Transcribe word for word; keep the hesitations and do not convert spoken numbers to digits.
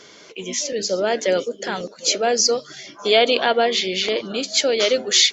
igisubizo bajyaga gutanga ku kibazo yari abajije ni cyo yari gushingira